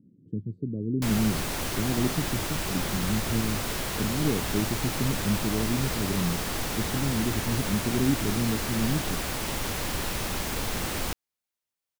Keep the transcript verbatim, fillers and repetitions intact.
čem jsme se bavili minulý. Já velice často slyším, že právě spojitě se s těmi antivirovými programy, to se nám někdy řekne, že antivirový program vlastně není čas.